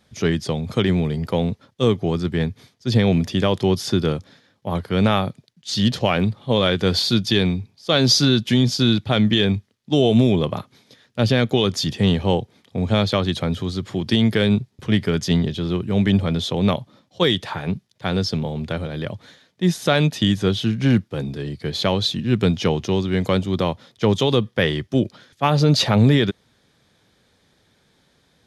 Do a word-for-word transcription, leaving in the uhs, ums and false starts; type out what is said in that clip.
追踪克里姆林宫、俄国这边，之前我们提到多次的瓦格纳集团后来的事件，算是军事叛变落幕了吧？那现在过了几天以后，我们看到消息传出是普丁跟普里格金，也就是佣兵团的首脑会谈，谈了什么？我们待会来聊。第三题则是日本的一个消息，日本九州这边关注到九州的北部发生强烈的